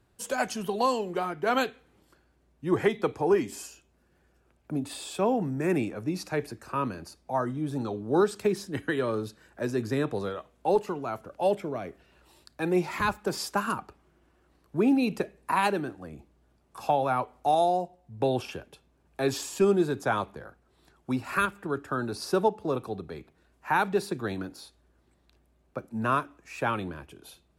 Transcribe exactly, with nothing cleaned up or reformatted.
Statues alone, goddammit. You hate the police. I mean, so many of these types of comments are using the worst case scenarios as examples. They're ultra left or ultra right. And they have to stop. We need to adamantly call out all bullshit as soon as it's out there. We have to return to civil political debate, have disagreements, but not shouting matches.